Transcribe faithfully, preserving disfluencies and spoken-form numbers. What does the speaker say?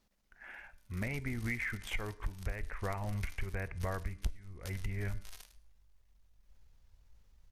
Maybe we should circle back round to that barbecue idea.